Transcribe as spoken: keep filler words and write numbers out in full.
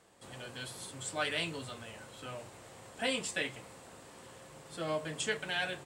You know, there's some slight angles on there. So painstaking. So I've been chipping at it.